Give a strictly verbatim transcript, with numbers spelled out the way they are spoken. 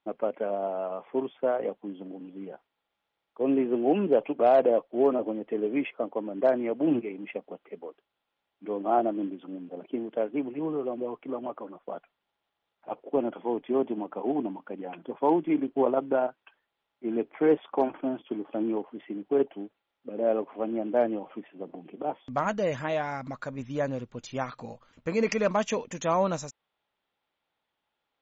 napata fursa ya kuizungumzia. Kwa nilizungumza tu baada ya kuona kwenye television kwamba ndani ya bunge imeshakuwa tabled. Ndio maana mimi nilizungumza, lakini utaratibu ni ule ambao kila mwaka unafuata. Hakuwa na tofauti yote mwaka huu na mwaka jana. Tofauti ilikuwa labda ile press conference tulifanyia ofisini kwetu badala ya kufanyia ndani ya ofisi za bunge. Basi baada ya haya makabidhiano ya ripoti yako, pengine kile ambacho tutaona sasa